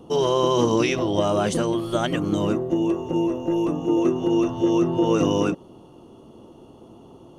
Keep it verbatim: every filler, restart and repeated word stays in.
Ой, лаваш-то за мной.